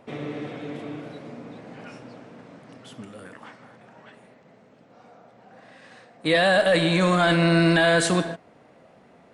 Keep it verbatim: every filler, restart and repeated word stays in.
بسم الله الرحمن الرحيم. يا أيها الناس